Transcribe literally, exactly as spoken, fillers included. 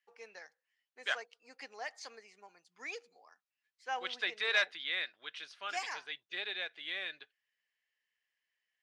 in there. And it's yeah. like you can let some of these moments breathe more. So which they did at the end, which is funny yeah. because they did it at the end